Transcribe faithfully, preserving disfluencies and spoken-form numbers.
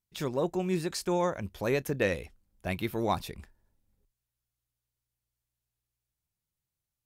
your local music store and play it today. Thank you for watching.